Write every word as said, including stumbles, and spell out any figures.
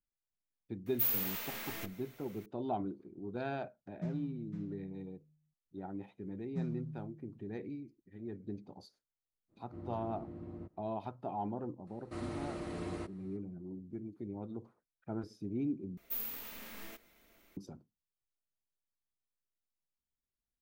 في الدلتا، يعني بتحفر في الدلتا وبتطلع من، وده اقل يعني احتماليه ان انت ممكن تلاقي هي الدلتا اصلا. حتى اه حتى اعمار الابار فيها آه، قليله، يعني البير ممكن يقعد له خمس سنين، سنه.